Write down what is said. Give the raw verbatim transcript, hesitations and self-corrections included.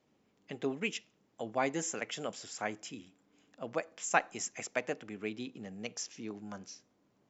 and to reach a wider selection of society, a website is expected to be ready in the next few months.